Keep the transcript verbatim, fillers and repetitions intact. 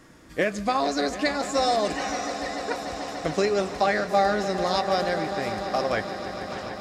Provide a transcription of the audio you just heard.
It's Bowser's Castle! Complete with fire bars and lava and everything. By the way.